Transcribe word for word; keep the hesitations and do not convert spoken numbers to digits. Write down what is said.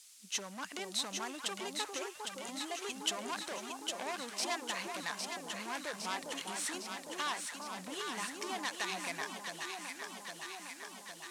ᱡᱚᱢᱟᱜ ᱨᱮᱱ ᱥᱚᱢᱟᱞᱳᱪᱚᱠ ᱞᱮᱠᱟᱛᱮ ᱤᱧ ᱞᱟᱹᱜᱤᱫ ᱡᱚᱢᱟᱜ ᱫᱚ ᱚᱨᱩᱪᱤᱭᱟᱱ ᱛᱟᱦᱮᱸ ᱠᱟᱱᱟ᱾ ᱱᱚᱣᱟ ᱫᱚ ᱵᱟᱹᱲᱛᱤ ᱤᱥᱤᱱ ᱟᱨ ᱵᱤᱱ ᱞᱟᱹᱠᱛᱤᱭᱟᱱᱟᱜ ᱛᱟᱦᱮᱸ ᱠᱟᱱᱟ᱾